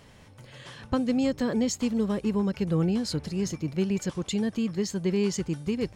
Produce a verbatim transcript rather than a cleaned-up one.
Пандемијата не стивнува и во Македонија, со триесет и две лица починати и двесте деведесет и девет